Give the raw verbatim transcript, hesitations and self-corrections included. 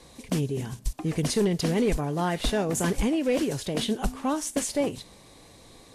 Media. You can tune into any of our live shows on any radio station across the state.